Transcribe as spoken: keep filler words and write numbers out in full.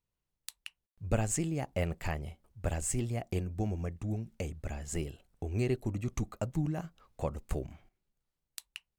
Brasilia en kanye? Brasilia en boma maduong' ei Brazil. Ong'ere kod jotuk adhula kod thum.